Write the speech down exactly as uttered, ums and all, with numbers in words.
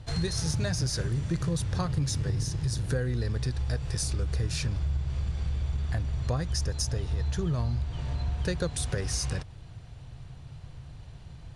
This is necessary because parking space is very limited at this location. And bikes that stay here too long take up space that